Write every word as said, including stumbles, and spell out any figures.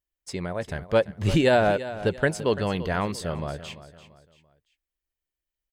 see in my lifetime. But the uh, the principal going down so much